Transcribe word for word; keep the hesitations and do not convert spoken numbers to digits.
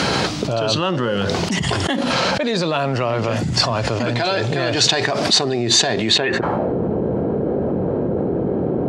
So um, it's a Land Rover. It is a Land Rover type of engine. Can I, can yes. I just take up something you said? You said it's a